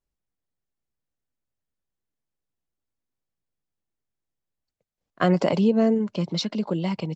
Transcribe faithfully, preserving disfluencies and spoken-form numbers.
انا تقريبا كانت مشاكلي كلها كانت